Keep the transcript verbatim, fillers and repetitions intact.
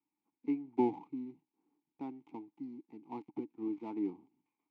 Eng Boh Kee, Tan Chong Tee and Osbert Rozario.